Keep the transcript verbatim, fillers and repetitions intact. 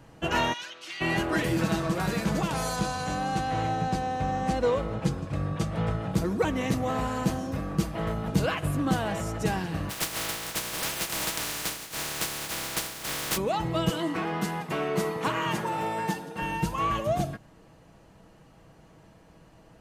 I can't breathe and I'm running wild. Oh, running wild. That's my style. Open.